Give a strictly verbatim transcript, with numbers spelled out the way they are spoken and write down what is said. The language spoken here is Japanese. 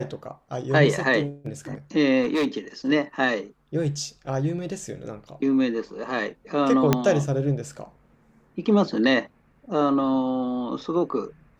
とか、あ、夜はい店っていはうい。んですかね。えー、夜市ですね。はい。夜市、あ、有名ですよね、なんか。有名です。はい。あ結構行ったりのされるんですか？行きますね。あのーすごく